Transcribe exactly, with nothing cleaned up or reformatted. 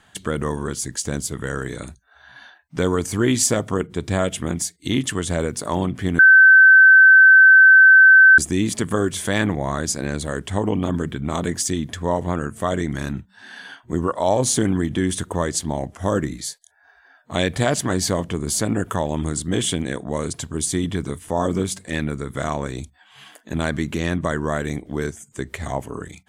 spread over its extensive area. There were three separate detachments. Each was had its own punitive. As these diverged fan-wise, and as our total number did not exceed twelve hundred fighting men, we were all soon reduced to quite small parties. I attached myself to the center column, whose mission it was to proceed to the farthest end of the valley, and I began by riding with the cavalry.